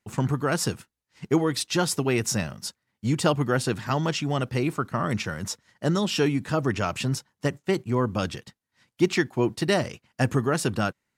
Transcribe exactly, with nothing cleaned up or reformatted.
from Progressive. It works just the way it sounds. You tell Progressive how much you want to pay for car insurance, and they'll show you coverage options that fit your budget. Get your quote today at Progressive dot com.